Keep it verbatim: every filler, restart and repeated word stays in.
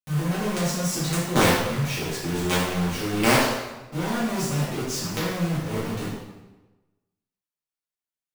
The weather lessons to take away from Shakespeare's Romeo and Juliet. One is that it's very important to